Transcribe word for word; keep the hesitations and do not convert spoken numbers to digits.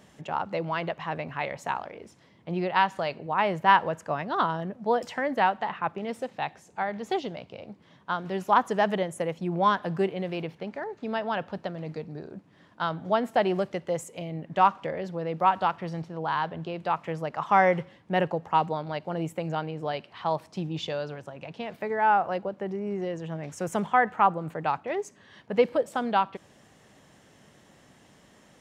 job, they wind up having higher salaries. And you could ask, like, why is that? What's going on? Well, it turns out that happiness affects our decision-making. Um, there's lots of evidence that if you want a good innovative thinker, you might want to put them in a good mood. Um, one study looked at this in doctors, where they brought doctors into the lab and gave doctors like a hard medical problem, like one of these things on these like health T V shows where it's like, I can't figure out like what the disease is or something. So some hard problem for doctors, but they put some doctors